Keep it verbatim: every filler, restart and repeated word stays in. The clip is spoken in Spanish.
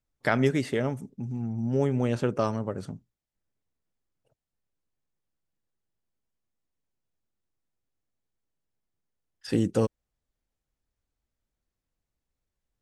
cambios que hicieron muy, muy acertados, me parece. Sí, todo.